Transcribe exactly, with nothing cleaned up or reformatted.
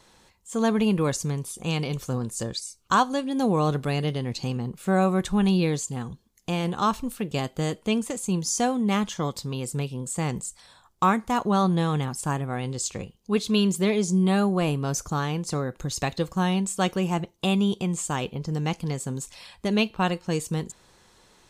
Celebrity endorsements and influencers. I've lived in the world of branded entertainment for over twenty years now, and often forget that things that seem so natural to me as making sense aren't that well known outside of our industry, which means there is no way most clients or prospective clients likely have any insight into the mechanisms that make product placement